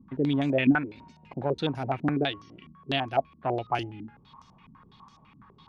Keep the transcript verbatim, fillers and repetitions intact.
จะมีอย่างใดนั้นขอเชิญหารับฟังได้ในอันดับต่อไป